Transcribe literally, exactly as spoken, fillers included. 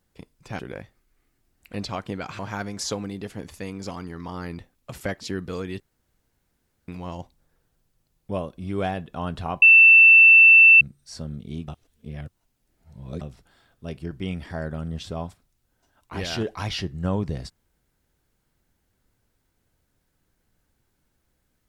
yesterday and talking about how having so many different things on your mind affects your ability to think well. Well, you add on top some ego, yeah, of like you're being hard on yourself. I yeah. should I should know this.